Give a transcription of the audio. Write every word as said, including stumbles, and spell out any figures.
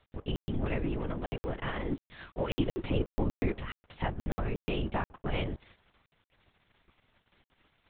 or eighteen, whatever you want to label it as, or even people who perhaps have no D duct when